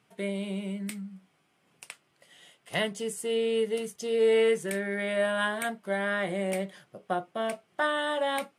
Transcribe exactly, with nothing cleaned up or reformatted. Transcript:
been. Can't you see these tears are real? I'm crying. Ba ba ba ba da